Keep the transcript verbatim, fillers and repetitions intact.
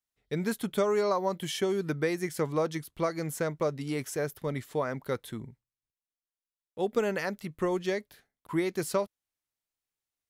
In this tutorial I want to show you the basics of Logic's plugin sampler the E X S twenty-four M K two. Open an empty project, create a soft